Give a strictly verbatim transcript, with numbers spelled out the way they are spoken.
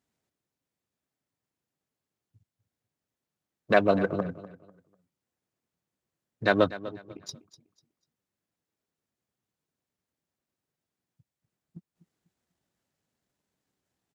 Dạ vâng, dạ vâng. Dạ vâng.